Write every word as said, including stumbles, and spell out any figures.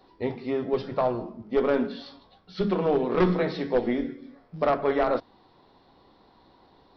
em que o Hospital de Abrantes se tornou referência Covid para apoiar a